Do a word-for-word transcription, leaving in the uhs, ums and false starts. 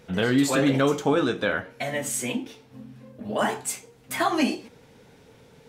There used to be no toilet there. And a sink? What? Tell me!